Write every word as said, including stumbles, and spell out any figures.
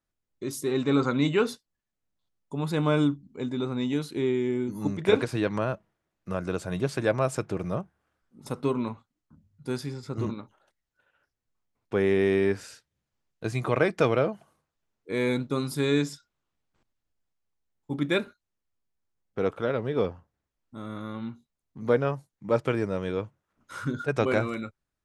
este, el de los anillos. ¿Cómo se llama el, el de los anillos? Eh, Mm, creo que ¿Júpiter? se llama. No, el de los anillos se llama Saturno. Saturno. Entonces sí es Mm, Saturno. Pues es incorrecto, bro. Eh, entonces, Júpiter. Pero claro, amigo. Am, Bueno, vas perdiendo, amigo. Te bueno, toca. bueno.